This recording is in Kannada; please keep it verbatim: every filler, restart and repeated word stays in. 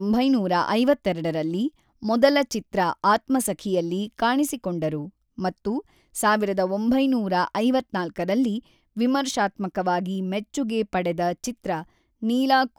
ಒಂಬೈನೂರ ಐವತ್ತೆರಡರಲ್ಲಿ ಮೊದಲ ಚಿತ್ರ ಆತ್ಮಸಖಿಯಲ್ಲಿ ಕಾಣಿಸಿಕೊಂಡರು ಮತ್ತು ಸಾವಿರದ ಒಂಬೈನೂರ ಐವತ್ತ್ನಾಲ್ಕರಲ್ಲಿ ವಿಮರ್ಶಾತ್ಮಕವಾಗಿ ಮೆಚ್ಚುಗೆ ಪಡೆದ ಚಿತ್ರ ನೀಲಾಕುಂಚ